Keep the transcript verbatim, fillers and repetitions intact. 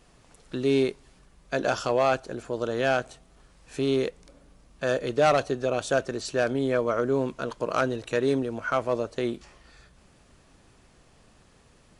للأخوات الفضليات في إدارة الدراسات الإسلامية وعلوم القرآن الكريم لمحافظتي